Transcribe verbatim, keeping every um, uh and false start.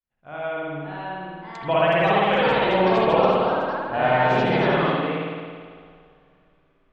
Um, bon, la question